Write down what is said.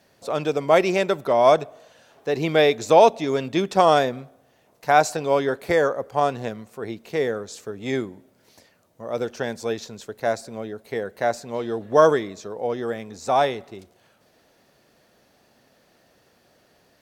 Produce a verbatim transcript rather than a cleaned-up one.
under the mighty hand of God, that he may exalt you in due time, casting all your care upon him, for he cares for you. Or other translations for casting all your care, casting all your worries or all your anxiety